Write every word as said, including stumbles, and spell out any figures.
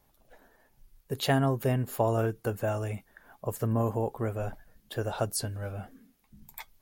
The channel then followed the valley of the Mohawk River to the Hudson River.